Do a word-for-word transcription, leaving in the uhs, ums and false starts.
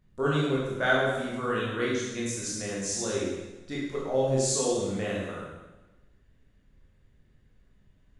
Burning with the battle fever and enraged against this man Slade, Dick put all his soul in the manhunt.